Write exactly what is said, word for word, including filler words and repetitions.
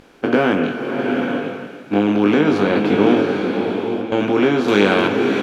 gani? Maombolezo ya kiroho, maombolezo ya